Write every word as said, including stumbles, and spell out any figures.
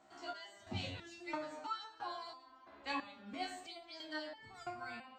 to this page. It was thoughtful that I missed it in the program.